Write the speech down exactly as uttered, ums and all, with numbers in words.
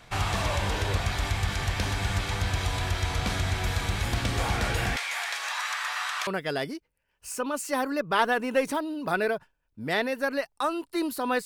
उनका लागि समस्याहरूले बाधा दिँदैछन् भनेर म्यानेजरले अन्तिम समय